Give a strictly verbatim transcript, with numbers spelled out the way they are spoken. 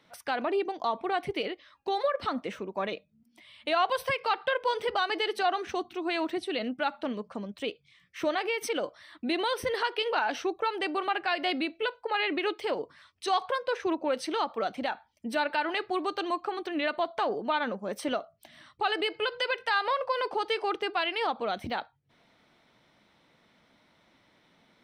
কারবারি এবং অপরাধীদের কোমর ভাঙতে শুরু করে। এই অবস্থায় কট্টরপন্থী বামেদের চরম শত্রু হয়ে উঠেছিলেন প্রাক্তন মুখ্যমন্ত্রী। শোনা গিয়েছিল বিমল সিনহা কিংবা সুক্রম দেববর্মার কায়দায় বিপ্লব কুমারের বিরুদ্ধেও চক্রান্ত শুরু করেছিল অপরাধীরা, যার কারণে পূর্বতন মুখ্যমন্ত্রীর নিরাপত্তাও বাড়ানো হয়েছিল। ফলে বিপ্লব দেবের তেমন কোনো ক্ষতি করতে পারেনি অপরাধীরা।